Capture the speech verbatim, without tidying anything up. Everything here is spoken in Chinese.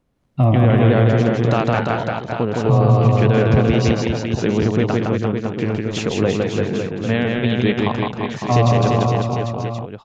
啊，有点有点就是不大大大大，或者说就觉得太危险，所以我就会打这种这种球类，没人跟你对抗，接球接球接球接球就好。